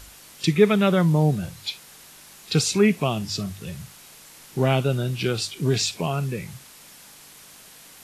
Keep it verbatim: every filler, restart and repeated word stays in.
to give another moment, to sleep on something, rather than just responding.